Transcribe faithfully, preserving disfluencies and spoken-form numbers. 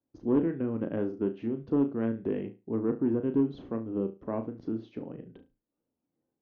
later known as the Junta Grande, where representatives from the provinces joined.